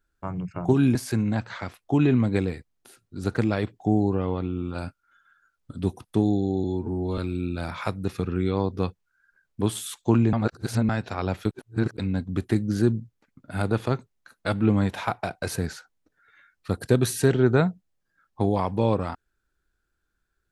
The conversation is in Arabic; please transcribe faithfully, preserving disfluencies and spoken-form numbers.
عنه فعلا. كل الناس الناجحة في كل المجالات، إذا كان لعيب كورة ولا دكتور ولا حد في الرياضة. بص، كل الناس سمعت على فكرة إنك بتجذب هدفك قبل ما يتحقق أساسا. فكتاب السر ده هو عبارة